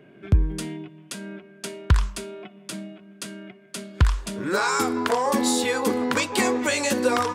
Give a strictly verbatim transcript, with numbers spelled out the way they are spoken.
I want you, we can bring it down.